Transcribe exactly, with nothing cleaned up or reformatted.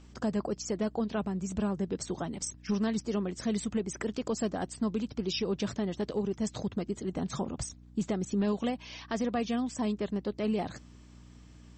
გადაკვეთისა და კონტრაბანდის ბრალდებებს უყენებს. ჟურნალისტი, რომელიც ხელისუფლების კრიტიკოსა და ცნობილი თბილისში ოჯახთან ერთად ორი ათას თხუთმეტი წლიდან ცხოვრობს. ის და მისი მეუღლე აზერბაიჯანულ საინტერნეტო ტელეარხ